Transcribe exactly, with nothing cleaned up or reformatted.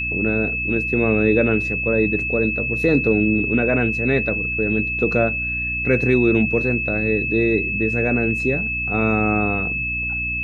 una, un estimado de ganancia por ahí del cuarenta por ciento, un- una ganancia neta, porque obviamente toca retribuir un porcentaje de, de esa ganancia